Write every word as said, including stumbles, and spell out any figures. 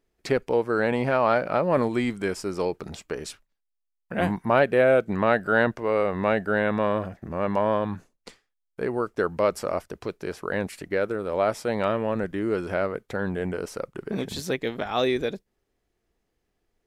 tip over anyhow. I, I want to leave this as open space. Right. My dad and my grandpa and my grandma, and my mom, they worked their butts off to put this ranch together. The last thing I want to do is have it turned into a subdivision. Which is like a value that